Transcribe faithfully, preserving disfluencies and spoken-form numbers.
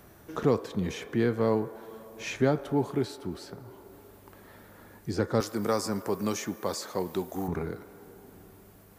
krotnie śpiewał światło Chrystusa i za każdym razem podnosił paschał do góry.